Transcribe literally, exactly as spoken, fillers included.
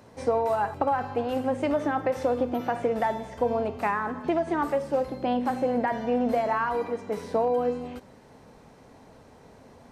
Pessoa proativa, se você é uma pessoa que tem facilidade de se comunicar, se você é uma pessoa que tem facilidade de liderar outras pessoas.